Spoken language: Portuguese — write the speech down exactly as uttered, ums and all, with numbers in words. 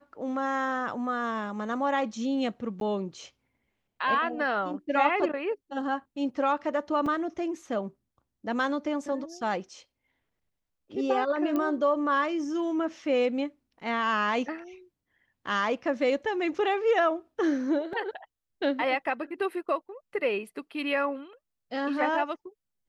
uma, uma, uma namoradinha pro bonde. É, Ah, em não. troca, Sério isso? aham, em troca da tua manutenção, da manutenção do Ah, site. que E ela me bacana. mandou mais uma fêmea, é a Aika. Ah, A Aika veio também por avião. aí acaba que tu ficou com três. Tu queria um e já Aham, tava com.